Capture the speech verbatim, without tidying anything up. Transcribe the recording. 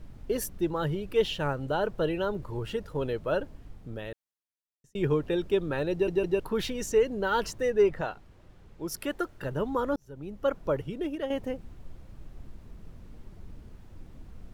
इस तिमाही के शानदार परिणाम घोषित होने पर मैंने किसी होटल के मैनेजर खुशी से नाचते देखा। उसके तो कदम मानो जमीन पर पड़ ही नहीं रहे थे।